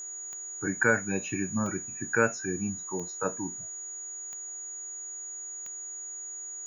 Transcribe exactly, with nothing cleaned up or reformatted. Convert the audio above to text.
при каждой очередной ратификации Римского статута.